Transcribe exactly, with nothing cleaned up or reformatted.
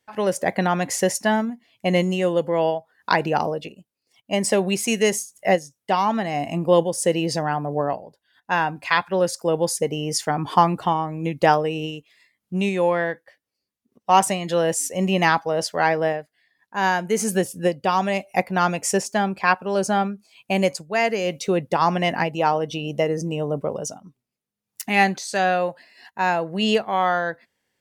capitalist economic system and a neoliberal ideology. And so we see this as dominant in global cities around the world. Um, capitalist global cities from Hong Kong, New Delhi, New York, Los Angeles, Indianapolis, where I live. Um, this is the, the dominant economic system, capitalism, and it's wedded to a dominant ideology that is neoliberalism. And so uh, we are